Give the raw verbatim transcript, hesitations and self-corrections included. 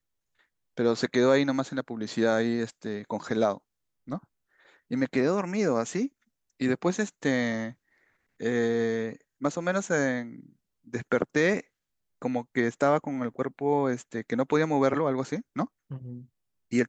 pero se quedó ahí nomás en la publicidad, ahí este, congelado, ¿no? Y me quedé dormido así, y después este, eh, más o menos en- desperté como que estaba con el cuerpo este, que no podía moverlo, algo así, ¿no? Ujú.